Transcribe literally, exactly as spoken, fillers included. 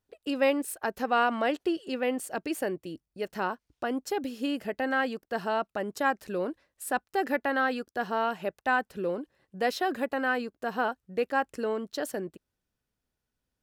Events अथवा multi events अपि सन्ति, यथा पञ्चभिः घटनायुक्तः पञ्चाथ्लोन्, सप्त घटनायुक्तः हेप्टाथ्लोन्, दश घटनायुक्तः डेकाथ्लोन् च सन्ति।